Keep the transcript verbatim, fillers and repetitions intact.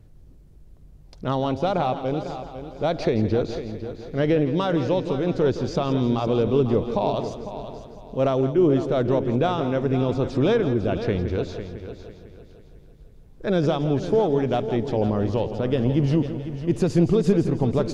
Now, once that happens, that changes. And again, if my results of interest is some availability or cost, what I would do is start dropping down, and everything else that's related with that changes. And as that moves forward, it updates all of my results. Again, it gives you, it's a simplicity through complexity.